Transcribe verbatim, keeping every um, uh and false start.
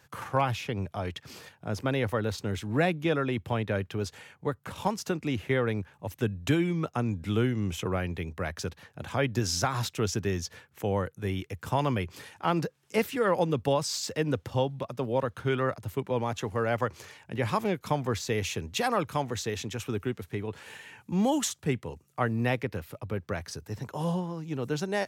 crashing out. As many of our listeners regularly point out to us, we're constantly hearing of the doom and gloom surrounding Brexit and how disastrous it is for the economy. And if you're on the bus, in the pub, at the water cooler, at the football match or wherever, and you're having a conversation, general conversation just with a group of people, most people are negative about Brexit. They think, oh, you know, there's a ne-